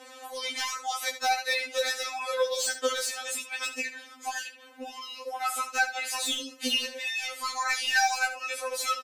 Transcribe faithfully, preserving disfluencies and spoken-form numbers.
Pudiamo afectarte el interés de uno de los dos sectores, sino que simplemente hay una fantasmización que el medio del fuego retirado de la información